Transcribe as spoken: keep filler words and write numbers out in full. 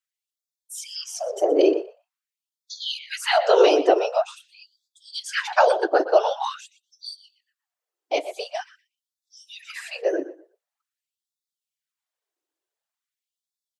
Sim, sim, entendi. Pois é, eu também também gosto de assim, acho que a única coisa que eu não gosto é fígado, de fígado.